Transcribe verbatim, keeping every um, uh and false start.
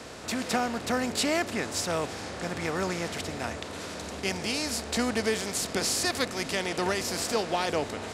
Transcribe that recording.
Two-time returning champions, so going to be a really interesting night. In these two divisions specifically, Kenny, the race is still wide open.